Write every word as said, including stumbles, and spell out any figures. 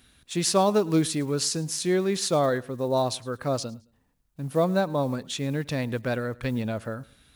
She saw that Lucy was sincerely sorry for the loss of her cousin, and from that moment she entertained a better opinion of her.